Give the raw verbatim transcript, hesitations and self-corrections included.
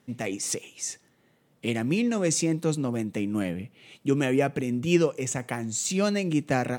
noventa y seis. Era mil novecientos noventa y nueve. Yo me había aprendido esa canción en guitarra